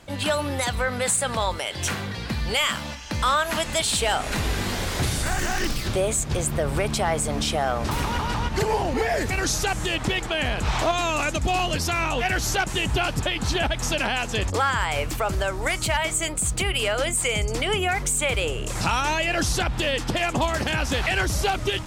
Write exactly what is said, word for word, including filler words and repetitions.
You'll never miss a moment. Now, on with the show. This is the Rich Eisen Show. Come on, man! Intercepted, big man! Oh, and the ball is out! Intercepted, Dante Jackson has it! Live from the Rich Eisen Studios in New York City. High intercepted, Cam Hart has it! Intercepted,